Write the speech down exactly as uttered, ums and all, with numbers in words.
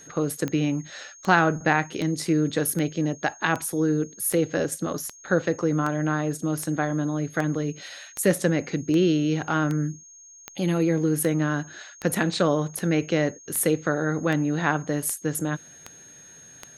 opposed to being plowed back into just making it the absolute safest, most perfectly modernized, most environmentally friendly system it could be. Um, you know, you're losing a potential to make it safer when you have this, this massive